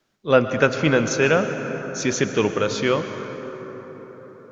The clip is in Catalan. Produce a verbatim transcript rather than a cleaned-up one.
L'entitat financera, si accepta l'operació,